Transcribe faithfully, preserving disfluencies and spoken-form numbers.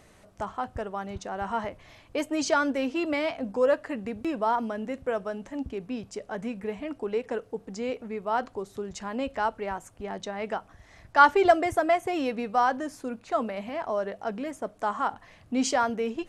सप्ताह करवाने जा रहा है। इस निशानदेही में गोरख डिब्बी व मंदिर प्रबंधन के बीच अधिग्रहण को लेकर उपजे विवाद को सुलझाने का प्रयास किया जाएगा। काफी लंबे समय से ये विवाद सुर्खियों में है और अगले सप्ताह निशानदेही